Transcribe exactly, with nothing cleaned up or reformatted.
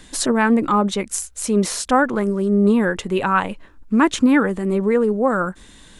Surrounding objects seemed startlingly near to the eye, much nearer than they really were.